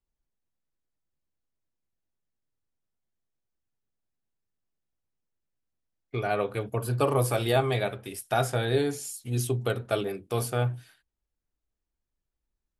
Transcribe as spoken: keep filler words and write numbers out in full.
Claro, que por cierto, Rosalía mega artistaza, es y súper talentosa.